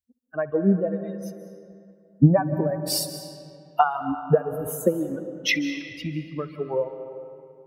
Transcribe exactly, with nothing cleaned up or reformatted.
And I believe that it is Netflix um, that is the same to the T V commercial world.